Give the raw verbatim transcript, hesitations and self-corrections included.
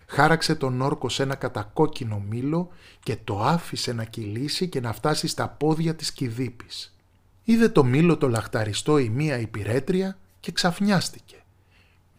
Χάραξε τον όρκο σε ένα κατακόκκινο μήλο και το άφησε να κυλήσει και να φτάσει στα πόδια της Κιδίπης. Είδε το μήλο το λαχταριστό η μία υπηρέτρια και ξαφνιάστηκε.